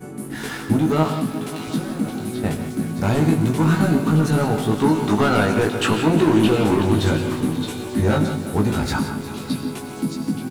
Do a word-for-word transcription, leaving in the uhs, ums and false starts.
우리가 네, 나에게 누구 하나 욕하는 사람 없어도 누가 나에게 조금도 의견을 물어보지 않고 그냥 어디 가자.